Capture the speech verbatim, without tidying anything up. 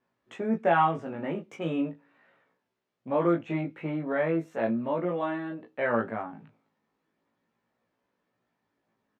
two thousand eighteen MotoGP race at Motorland Aragon.